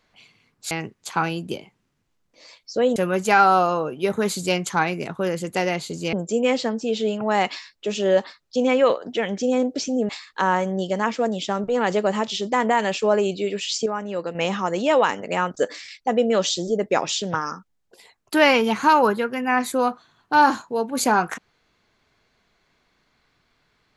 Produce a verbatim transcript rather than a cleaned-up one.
先长一点。所以什么叫约会时间长一点，或者是待在时间？你今天生气是因为就是今天又就是你今天不心情啊、呃，你跟他说你生病了，结果他只是淡淡的说了一句，就是希望你有个美好的夜晚那个样子，但并没有实际的表示吗？对，然后我就跟他说啊，我不想看。